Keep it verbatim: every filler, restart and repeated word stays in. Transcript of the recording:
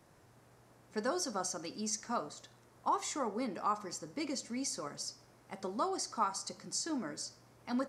For those of us on the East Coast, offshore wind offers the biggest resource at the lowest cost to consumers and with